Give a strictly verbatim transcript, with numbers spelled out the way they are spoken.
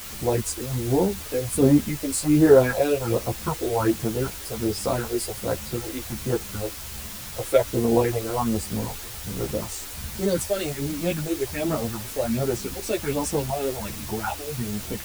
lights in wool. And so you, you can see here I added a, a purple light to the, to the side of this effect so that you can get the effect of the lighting on the smoke and the dust. You know, it's funny, you had to move the camera over before I noticed. It looks like there's also a lot of like gravel being picked